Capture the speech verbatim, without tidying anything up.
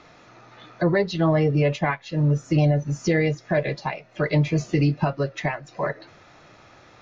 Originally, the attraction was seen as a serious prototype for intra-city public transport.